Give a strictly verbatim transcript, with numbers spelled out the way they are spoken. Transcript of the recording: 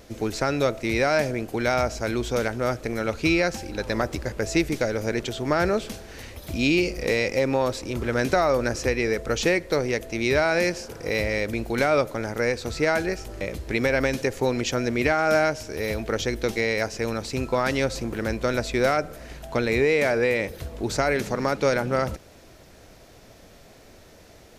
Impulsando actividades vinculadas al uso de las nuevas tecnologías y la temática específica de los derechos humanos, y eh, hemos implementado una serie de proyectos y actividades eh, vinculados con las redes sociales. Eh, primeramente fue un millón de miradas, eh, un proyecto que hace unos cinco años se implementó en la ciudad con la idea de usar el formato de las nuevas tecnologías